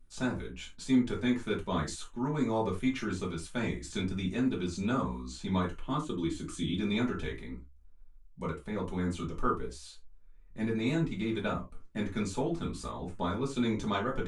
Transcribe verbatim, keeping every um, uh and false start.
Savage seemed to think that by screwing all the features of his face into the end of his nose, he might possibly succeed in the undertaking. But it failed to answer the purpose, and in the end he gave it up and consoled himself by listening to my repetition